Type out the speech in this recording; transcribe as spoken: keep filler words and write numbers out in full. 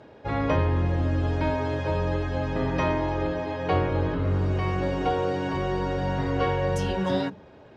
Dis-moi